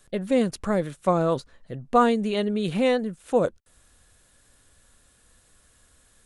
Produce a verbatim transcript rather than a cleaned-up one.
advance private files, and bind the enemy hand and foot.